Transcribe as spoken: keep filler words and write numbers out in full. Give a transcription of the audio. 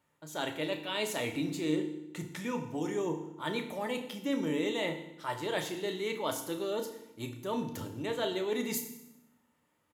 सारकेल्या कांय सायटींचेर कितल्यो बऱ्यो आनी कोणें कितें मेळयलें हाचेर आशिल्ले लेख वाचतकच एकदम धन्य जाल्लेवरी दिसता.